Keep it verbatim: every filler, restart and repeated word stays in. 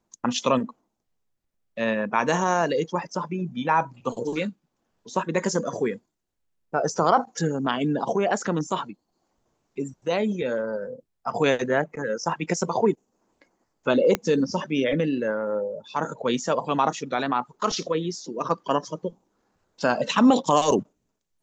عن الشطرنج. آه بعدها لقيت واحد صاحبي بيلعب ضغطيا، وصاحبي ده كسب اخويا. فاستغربت مع ان اخويا اذكى من صاحبي، ازاي آه، اخويا ده ك- صاحبي كسب اخويا. فلقيت ان صاحبي عمل آه، حركه كويسه، واخويا ما عرفش يرد عليا، ما فكرش كويس واخد قرار خطأ، فاتحمل قراره.